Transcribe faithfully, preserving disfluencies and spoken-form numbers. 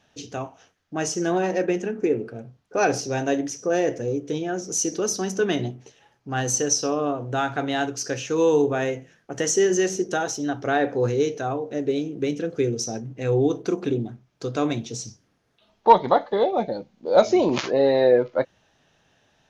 e tal. Mas se não, é, é bem tranquilo, cara. Claro, se vai andar de bicicleta, aí tem as situações também, né? Mas se é só dar uma caminhada com os cachorros, vai até se exercitar, assim, na praia, correr e tal, é bem, bem tranquilo, sabe? É outro clima, totalmente, assim. Pô, que bacana, cara. Assim, é,